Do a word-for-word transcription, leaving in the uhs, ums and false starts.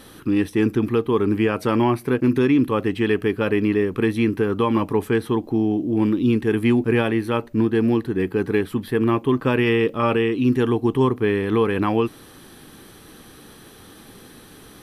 Nu este întâmplător în viața noastră, întărim toate cele pe care ni le prezintă doamna profesor cu un interviu realizat nu de mult de către subsemnatul, care are interlocutor pe Lorena Ol.